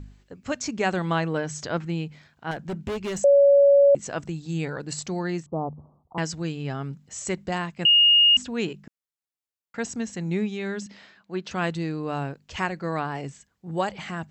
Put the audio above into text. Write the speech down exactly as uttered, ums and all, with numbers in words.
put together my list of the uh, the biggest of the year, the stories that as we um, sit back and last week, Christmas and New Year's, we try to uh, categorize what happened